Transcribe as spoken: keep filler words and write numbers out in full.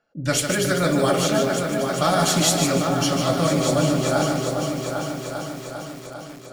Després de graduar-se, va assistir al Conservatori de Leningrad.